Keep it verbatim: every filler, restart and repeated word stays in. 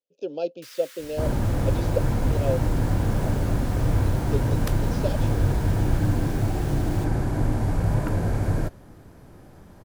there might be something there. I just, you know, it, it, it's saturated.